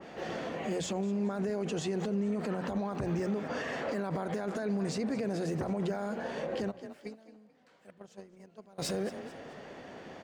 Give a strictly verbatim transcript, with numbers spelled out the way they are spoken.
Eh, son más de ochocientos niños que no estamos atendiendo en la parte alta del municipio y que necesitamos ya que nos afinan el procedimiento para hacer